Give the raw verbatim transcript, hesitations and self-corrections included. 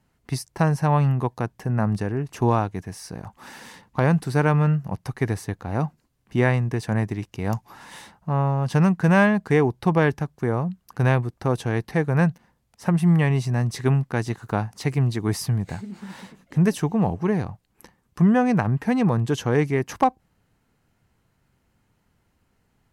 비슷한 상황인 것 같은 남자를 좋아하게 됐어요. 과연 두 사람은 어떻게 됐을까요? 비하인드 전해드릴게요. 어, 저는 그날 그의 오토바이를 탔고요. 그날부터 저의 퇴근은 삼십 년이 지난 지금까지 그가 책임지고 있습니다. 근데 조금 억울해요. 분명히 남편이 먼저 저에게 초밥